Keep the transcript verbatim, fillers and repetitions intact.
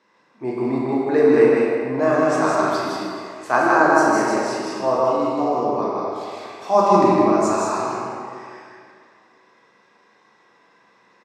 มีกูมีมุกเล่มเลยหน้าสามสิบสี่สารอ่านเสียสี่ข้อที่ต้องระวังข้อที่หนึ่งมาสาย